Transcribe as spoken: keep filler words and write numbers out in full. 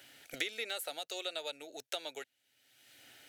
ಬಿಲ್ಲಿನ ಸಮತೋಲನವನ್ನು ಉತ್ತಮಗೊಳಿಸಿ